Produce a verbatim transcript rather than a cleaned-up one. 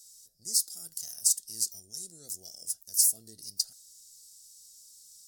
This podcast is a labor of love that's funded entirely